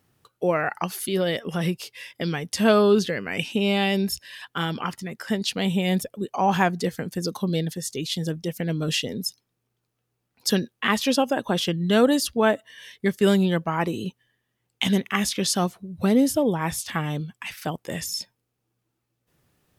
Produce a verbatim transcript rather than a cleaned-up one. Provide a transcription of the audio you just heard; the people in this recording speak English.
or I'll feel it like in my toes or in my hands. Um, often I clench my hands. We all have different physical manifestations of different emotions. So ask yourself that question. Notice what you're feeling in your body, and then ask yourself, when is the last time I felt this?